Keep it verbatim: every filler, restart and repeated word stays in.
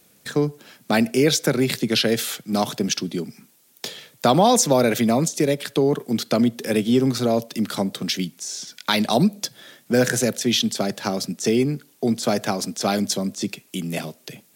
mein erster richtiger Chef nach dem Studium. Damals war er Finanzdirektor und damit Regierungsrat im Kanton Schwyz. Ein Amt, welches er zwischen zweitausendzehn und zweitausendzweiundzwanzig innehatte.